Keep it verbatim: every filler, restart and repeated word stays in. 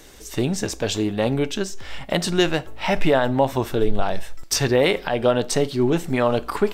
things, especially languages, and to live a happier and more fulfilling life. Today I'm gonna take you with me on a quick